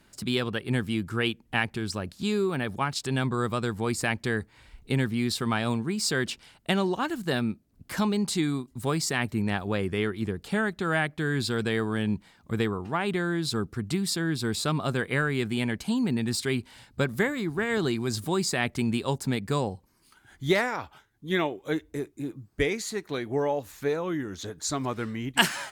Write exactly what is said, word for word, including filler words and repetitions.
to be able to interview great actors like you, and I've watched a number of other voice actor interviews for my own research, and a lot of them come into voice acting that way. They are either character actors, or they were in, or they were writers, or producers, or some other area of the entertainment industry, but very rarely was voice acting the ultimate goal. Yeah. You know, it, it, basically, we're all failures at some other medium.